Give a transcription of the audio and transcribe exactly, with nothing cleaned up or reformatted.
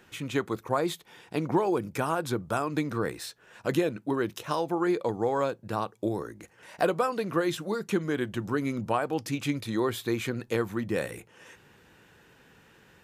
relationship with Christ and grow in God's abounding grace. Again, we're at calvary aurora dot org. At Abounding Grace, we're committed to bringing Bible teaching to your station every day.